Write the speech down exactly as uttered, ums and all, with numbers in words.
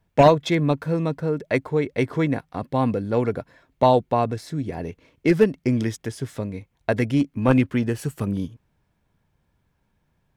ꯄꯥꯎ-ꯆꯦ ꯃꯈꯜ ꯃꯈꯜ ꯑꯩꯈꯣꯏ ꯑꯩꯈꯣꯏꯅ ꯑꯄꯥꯝꯕ ꯂꯧꯔꯒ ꯄꯥꯎ ꯄꯥꯕꯁꯨ ꯌꯥꯔꯦ ꯏꯚꯟ ꯏꯪꯂꯤꯁꯇꯁꯨ ꯐꯪꯉꯦ ꯑꯗꯒꯤ ꯃꯅꯤꯄꯨꯔꯤꯗꯁꯨ ꯐꯪꯉꯤ꯫